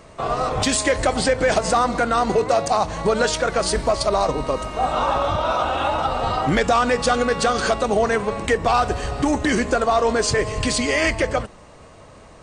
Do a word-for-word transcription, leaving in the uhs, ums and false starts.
जिसके कब्जे पे हज़ाम का नाम होता था वो लश्कर का सिपा सलार होता था। मैदान जंग में जंग खत्म होने के बाद टूटी हुई तलवारों में से किसी एक के कब्जे